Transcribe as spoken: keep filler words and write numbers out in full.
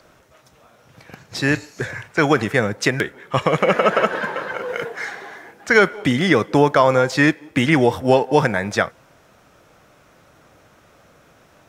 其实这个问题非常的尖锐。这个比例有多高呢？其实比例我我我很难讲。